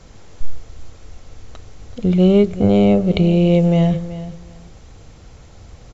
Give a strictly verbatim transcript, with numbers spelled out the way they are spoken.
летнее время